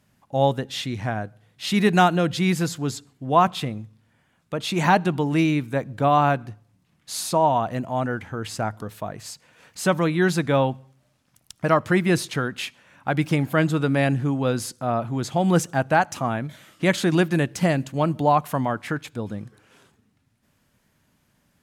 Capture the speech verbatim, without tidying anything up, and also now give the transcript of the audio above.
all that she had. She did not know Jesus was watching, but she had to believe that God saw and honored her sacrifice. Several years ago, at our previous church, I became friends with a man who was uh, who was homeless at that time. He actually lived in a tent one block from our church building.